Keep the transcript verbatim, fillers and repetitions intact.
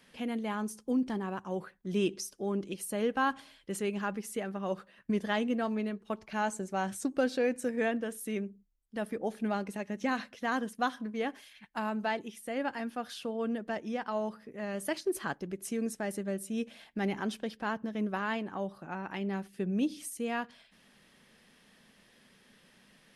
kennenlernst und dann aber auch lebst. Und ich selber, deswegen habe ich sie einfach auch mit reingenommen in den Podcast. Es war super schön zu hören, dass sie dafür offen war und gesagt hat, ja klar, das machen wir, ähm, weil ich selber einfach schon bei ihr auch äh, Sessions hatte, beziehungsweise weil sie meine Ansprechpartnerin war in auch äh, einer für mich sehr